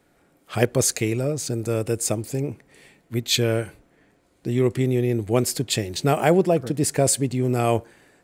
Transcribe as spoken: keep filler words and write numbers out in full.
hyperscalers, and uh, that's something which uh, the European Union wants to change. Now, I would like right. to discuss with you now